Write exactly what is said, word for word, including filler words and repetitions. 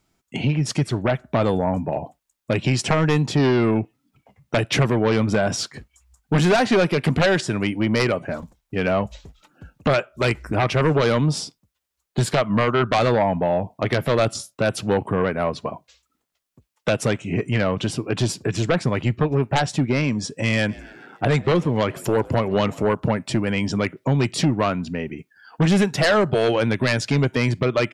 he just gets wrecked by the long ball. Like he's turned into like Trevor Williams-esque, which is actually like a comparison we, we made of him, you know? But like how Trevor Williams just got murdered by the long ball. Like I feel that's that's Will Crowe right now as well. That's like, you know, just it just it just wrecks him. Like you put the past two games, and I think both of them were like four point one, four point two innings, and like only two runs maybe, which isn't terrible in the grand scheme of things. But like